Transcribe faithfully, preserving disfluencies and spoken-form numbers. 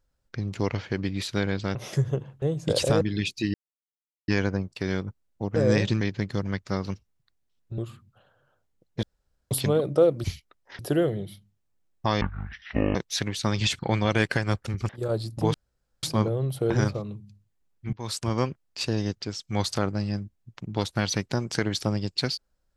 Benim coğrafya bilgisi de rezalet. Neyse İki tane evet birleştiği yere denk geliyordu. Oraya de nehrin de görmek lazım. Nur. Lakin Osman'da bitiriyor muyuz? hayır. Sırbistan'a geçip onu araya kaynattım ben. Ya ciddi misin? Ben Bosna, onu söyledin sandım. Bosna'dan şeye geçeceğiz. Mostar'dan yani Bosna Hersek'ten Sırbistan'a geçeceğiz.